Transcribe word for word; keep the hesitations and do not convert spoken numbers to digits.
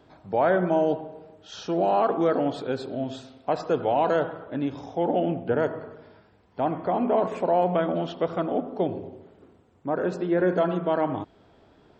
baie maal swaar oor ons is, ons as te ware in die grond druk, dan kan daar vrae by ons begin opkom. Maar is die Here dan nie barmhartig?